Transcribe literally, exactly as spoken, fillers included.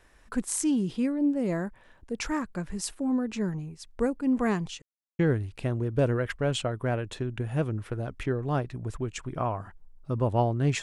could see here and there the track of his former journeys, broken branches. Surely can we better express our gratitude to heaven for that pure light with which we are, above all nations,